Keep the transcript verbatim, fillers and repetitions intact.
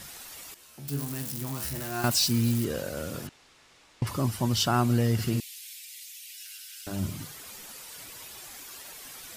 op dit moment de jonge generatie, uh, overkant van de samenleving, uh,